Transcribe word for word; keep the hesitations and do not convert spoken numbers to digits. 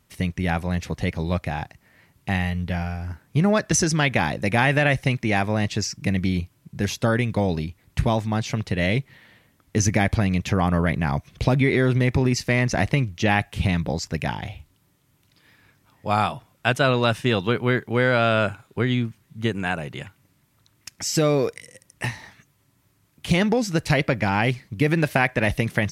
think the Avalanche will take a look at. And uh, you know what? This is my guy. The guy that I think the Avalanche is going to be their starting goalie twelve months from today is a guy playing in Toronto right now. Plug your ears, Maple Leafs fans. I think Jack Campbell's the guy. Wow. That's out of left field. Where where where, uh, where are you getting that idea? So Campbell's the type of guy, given the fact that I think Francisco